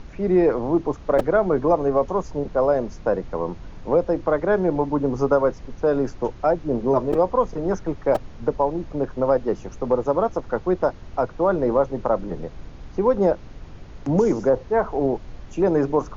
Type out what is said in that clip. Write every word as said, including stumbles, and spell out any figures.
В эфире выпуск программы «Главный вопрос» с Николаем Стариковым. В этой программе мы будем задавать специалисту один главный вопрос и несколько дополнительных наводящих, чтобы разобраться в какой-то актуальной и важной проблеме. Сегодня мы в гостях у члена Изборского